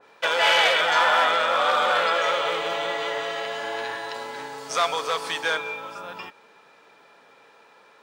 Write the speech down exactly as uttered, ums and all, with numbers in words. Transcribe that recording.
Zambo za fidèle.